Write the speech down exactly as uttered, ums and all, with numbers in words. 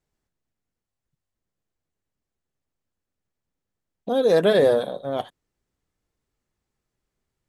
لا، القراية